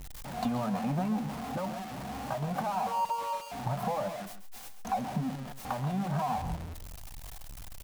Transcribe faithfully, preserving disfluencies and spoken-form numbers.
Do you want anything? Nope. A new car. What for? I see a new hat.